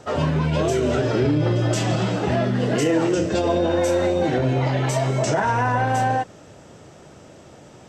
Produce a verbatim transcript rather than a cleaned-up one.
In the corner, right.